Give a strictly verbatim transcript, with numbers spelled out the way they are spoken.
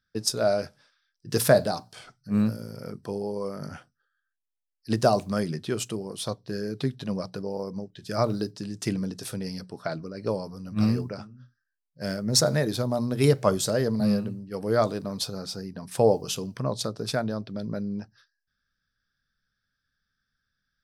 lite sådär, lite fed up mm. eh, på eh, lite allt möjligt just då. Så att, eh, jag tyckte nog att det var motigt. Jag hade lite, till och med lite funderingar på själv att lägga av under en mm. period. Eh, men sen är det så att man repar ju sig. Jag, menar, mm. jag, jag var ju aldrig någon, sådär, så, i någon farozon på något sätt. Det kände jag inte, men... men